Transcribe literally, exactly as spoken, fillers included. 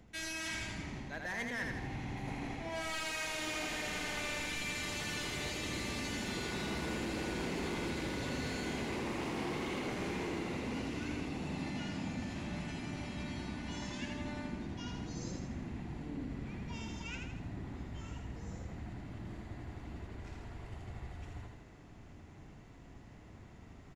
Dadahanan.